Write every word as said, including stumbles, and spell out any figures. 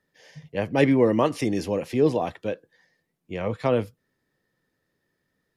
you know, maybe we're a month in is what it feels like, but, you know, we're kind of